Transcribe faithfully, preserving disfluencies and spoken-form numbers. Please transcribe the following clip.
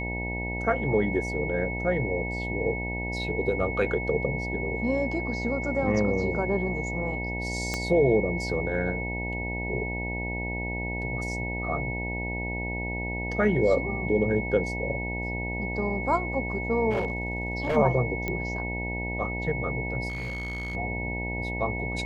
タイもいいですよね。タイも私も仕事で何回か行ったことあるんですけど。へえ、結構仕事であちこち行かれるんですね。そうなんですよね。行ってますね。はい。タイはどの辺行ったんですか？えっと、バンコクとチェンマイに行きました。あ、チェンマイも行ったんですね。私、バンコクし